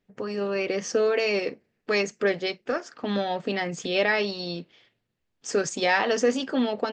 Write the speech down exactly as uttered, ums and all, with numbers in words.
he podido ver es sobre, pues, proyectos como financiera y social, o sea, así como cuando